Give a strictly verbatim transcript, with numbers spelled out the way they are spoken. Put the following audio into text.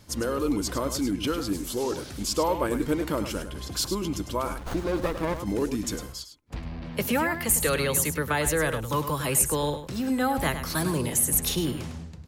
It's Maryland, Wisconsin, New Jersey, and Florida. Installed by independent contractors. Exclusions apply. Fleet Lowe's dot com for more details. If you're a custodial supervisor at a local high school, you know that cleanliness is key.